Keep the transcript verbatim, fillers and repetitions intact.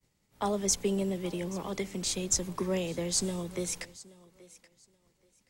All of us being in the video, we're all different shades of gray. There's no this.